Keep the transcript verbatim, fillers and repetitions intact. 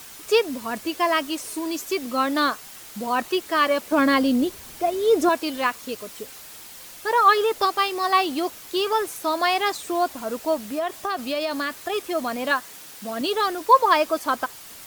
उचित भर्तीका लागि सुनिश्चित गर्न भर्ती कार्यप्रणाली निकै जटिल राखिएको थियो। तर अहिले तपाईँ मलाई यो केवल समय र स्रोतहरूको व्यर्थ व्यय मात्रै थियो भनेर भनिरहनु पो भएको छ त।